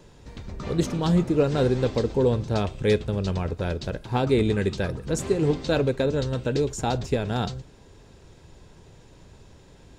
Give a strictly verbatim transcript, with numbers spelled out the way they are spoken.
ಒಂದಿಷ್ಟು ಮಾಹಿತಿಗಳನ್ನು ಅದರಿಂದ ಪಡ್ಕೊಳ್ಳುವಂಥ ಪ್ರಯತ್ನವನ್ನು ಮಾಡ್ತಾ ಇರ್ತಾರೆ. ಹಾಗೆ ಇಲ್ಲಿ ನಡೀತಾ ಇದೆ. ರಸ್ತೆಯಲ್ಲಿ ಹೋಗ್ತಾ ಇರಬೇಕಾದ್ರೆ ನನ್ನ ತಡೆಯೋಕ್ಕೆ ಸಾಧ್ಯನಾ?